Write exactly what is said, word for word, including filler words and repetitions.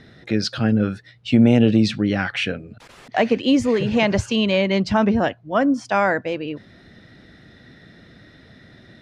is kind of humanity's reaction. I could easily hand a scene in and Tom be like, one star, baby.